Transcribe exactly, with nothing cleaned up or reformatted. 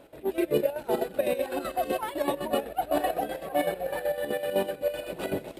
Ini dia apa ya?